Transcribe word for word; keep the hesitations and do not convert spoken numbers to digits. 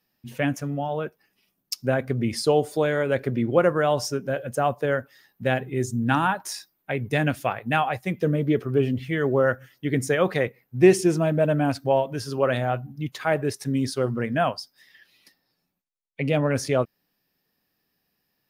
Phantom wallet. That could be Solflare. That could be whatever else that, that's out there that is not identified. Now, I think there may be a provision here where you can say, okay, this is my MetaMask wallet. This is what I have. You tie this to me so everybody knows. Again, we're going to see how